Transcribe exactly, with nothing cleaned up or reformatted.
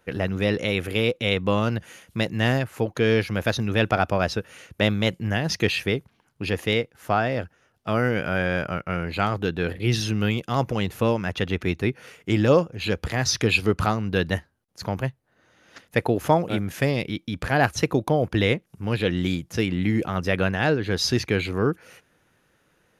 La nouvelle est vraie, est bonne. Maintenant, il faut que je me fasse une nouvelle par rapport à ça. Ben, maintenant, ce que je fais, je fais faire un, heu, un un genre de de résumé en point de forme à ChatGPT et là, je prends ce que je veux prendre dedans. Tu comprends? Fait qu'au fond, il Ouais. me fait il il prend l'article au complet. Moi, je l'ai, tu sais, lu en diagonale, je sais ce que je veux.